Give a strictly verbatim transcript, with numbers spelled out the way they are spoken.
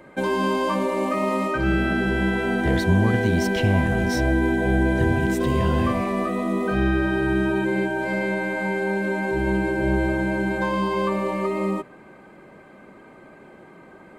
There's more to these cans than meets the eye.